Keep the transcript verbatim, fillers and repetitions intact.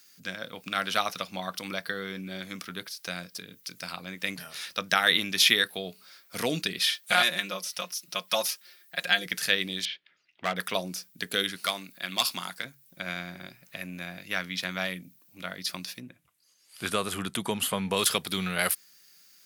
de, op, naar de zaterdagmarkt om lekker hun, uh, hun producten te, te, te, te halen. En ik denk ja. dat daarin de cirkel rond is. Ja. Uh, en dat dat, dat dat uiteindelijk hetgeen is waar de klant de keuze kan en mag maken. Uh, en uh, ja, wie zijn wij om daar iets van te vinden? Dus dat is hoe de toekomst van boodschappen doen er